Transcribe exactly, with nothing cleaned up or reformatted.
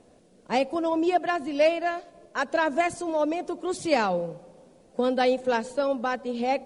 A economia brasileira atravessa um momento crucial, quando a inflação bate recorde